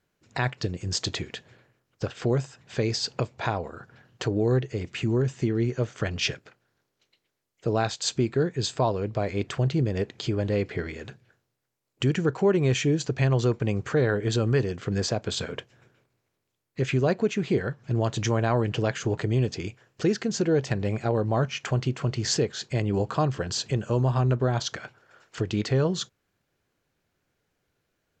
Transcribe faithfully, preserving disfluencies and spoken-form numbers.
Acton Institute, The Fourth Face of Power Toward a Pure Theory of Friendship. The last speaker is followed by a twenty-minute Q and A period. Due to recording issues, the panel's opening prayer is omitted from this episode. If you like what you hear and want to join our intellectual community, please consider attending our March twenty twenty-six annual conference in Omaha, Nebraska. For details,